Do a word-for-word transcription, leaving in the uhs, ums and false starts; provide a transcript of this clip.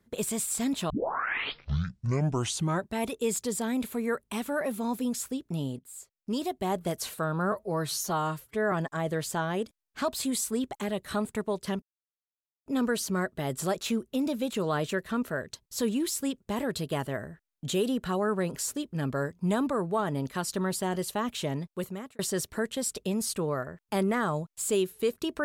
is essential. Number Smart Bed is designed for your ever-evolving sleep needs. Need a bed that's firmer or softer on either side? Helps you sleep at a comfortable temp. Number Smart Beds let you individualize your comfort, so you sleep better together. J D Power ranks Sleep Number number one in customer satisfaction with mattresses purchased in-store. And now, save fifty percent